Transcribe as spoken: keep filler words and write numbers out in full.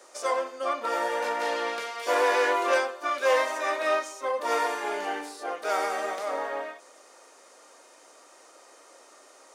Son honneur fait fier tous les aînés sont devenus soldats.